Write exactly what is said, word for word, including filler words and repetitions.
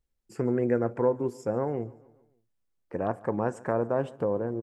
Se eu não me engano, a produção gráfica mais cara da história.